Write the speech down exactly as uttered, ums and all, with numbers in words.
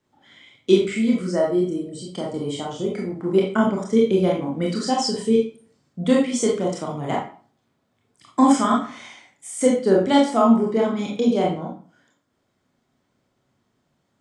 Et puis, vous avez des musiques à télécharger que vous pouvez importer également. Mais tout ça se fait depuis cette plateforme-là. Enfin, cette plateforme vous permet également